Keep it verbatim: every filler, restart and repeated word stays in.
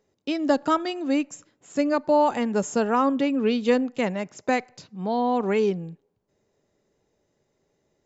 In the coming weeks, Singapore and the surrounding region can expect more rain.